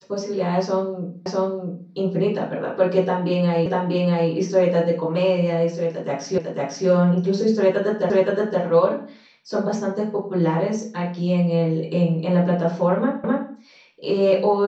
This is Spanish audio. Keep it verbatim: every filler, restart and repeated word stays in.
posibilidades son, son infinitas, ¿verdad? Porque también hay, también hay historietas de comedia, historietas de acción, de acción incluso historietas de, historietas de terror. Son bastante populares aquí en, el, en, en la plataforma. Eh, o